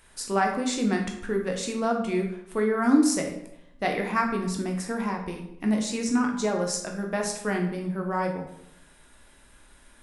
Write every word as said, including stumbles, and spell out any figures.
It's likely she meant to prove that she loved you for your own sake, that your happiness makes her happy, and that she is not jealous of her best friend being her rival.